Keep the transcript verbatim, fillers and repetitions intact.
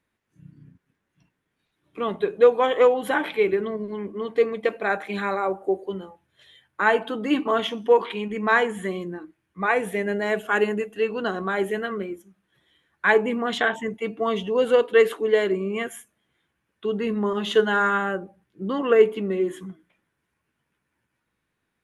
Pronto, eu, eu uso aquele, eu não, não, não tenho muita prática em ralar o coco, não. Aí tu desmancha um pouquinho de maisena. Maisena não é farinha de trigo, não, é maisena mesmo. Aí desmancha assim, tipo umas duas ou três colherinhas, tu desmancha na, no leite mesmo.